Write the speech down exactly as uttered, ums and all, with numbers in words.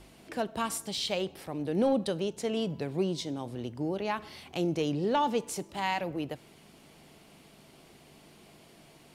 Pasta shape from the north of Italy, the region of Liguria, and they love it to pair with a